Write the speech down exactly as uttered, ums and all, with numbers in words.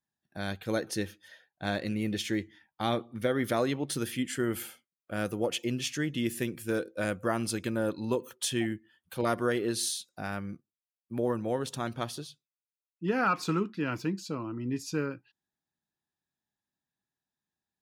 uh, collective uh, in the industry are very valuable to the future of uh, the watch industry? Do you think that uh, brands are going to look to collaborators um, more and more as time passes? Yeah, absolutely. I think so. I mean, it's a